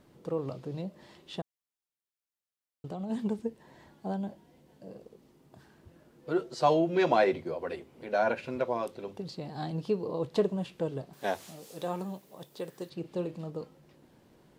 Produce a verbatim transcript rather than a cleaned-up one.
അത്രേ ഉള്ളൂ. അതിന് എന്താണ് വേണ്ടത്? അതാണ് ഒരു സൗമ്യമായിരിക്കും അവിടെയും ഈ ഡയറക്ഷൻ്റെ ഭാഗത്തിലും. തീർച്ചയായും എനിക്ക് ഒച്ചെടുക്കുന്ന ഇഷ്ടമല്ല. ഒരാളും ഒച്ചെടുത്ത് ചീത്ത വിളിക്കുന്നതോ